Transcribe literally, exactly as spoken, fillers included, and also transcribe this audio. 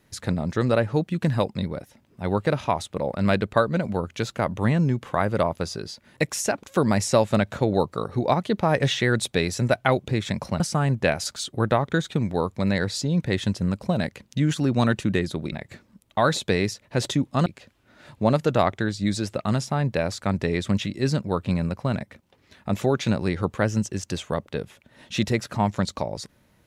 this conundrum that I hope you can help me with. I work at a hospital, and my department at work just got brand new private offices, except for myself and a coworker who occupy a shared space in the outpatient clinic. Assigned desks where doctors can work when they are seeing patients in the clinic, usually one or two days a week. Our space has two unassigned. One of the doctors uses the unassigned desk on days when she isn't working in the clinic. Unfortunately, her presence is disruptive. She takes conference calls,